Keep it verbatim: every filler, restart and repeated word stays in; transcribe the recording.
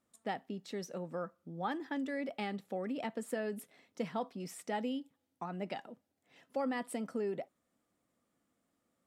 that features over one hundred forty episodes to help you study on the go. Formats include